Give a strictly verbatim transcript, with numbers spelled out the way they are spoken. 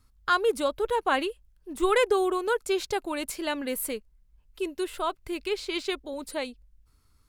আমি যতটা পারি জোরে দৌড়নোর চেষ্টা করেছিলাম রেসে, কিন্তু সবথেকে শেষে পৌঁছাই।